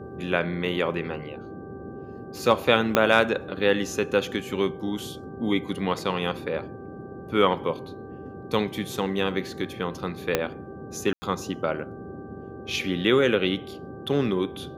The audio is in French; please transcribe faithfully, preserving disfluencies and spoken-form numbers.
de la meilleure des manières. Sors faire une balade, réalise cette tâche que tu repousses ou écoute-moi sans rien faire. Peu importe. Tant que tu te sens bien avec ce que tu es en train de faire, c'est le principal. Je suis Léo Elric, ton hôte,